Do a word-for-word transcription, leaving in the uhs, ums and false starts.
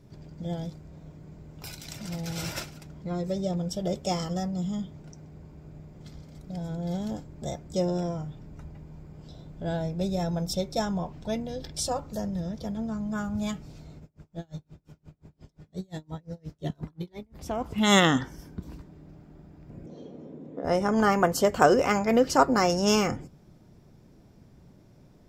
Rồi à, rồi bây giờ mình sẽ để cà lên nè ha. Đó, đẹp chưa? Rồi bây giờ mình sẽ cho một cái nước sốt lên nữa cho nó ngon ngon nha. Rồi bây giờ mọi người chờ mình đi lấy nước sốt ha. Rồi hôm nay mình sẽ thử ăn cái nước sốt này nha.